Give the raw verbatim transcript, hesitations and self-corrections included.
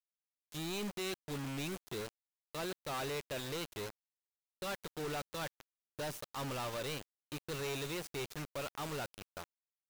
चीन दे कुनमिंग च कल काले टल्ले च घट्ट कोला घट्ट दस हमलावरें इक रेलवे स्टेशन पर हमला कीता।